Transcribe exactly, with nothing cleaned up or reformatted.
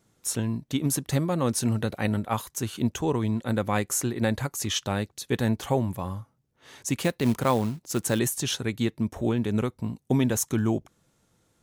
Die im September neunzehnhunderteinundachtzig in Toruin an der Weichsel in ein Taxi steigt, wird ein Traum wahr. Sie kehrt dem grauen, sozialistisch regierten Polen den Rücken, um in das gelobte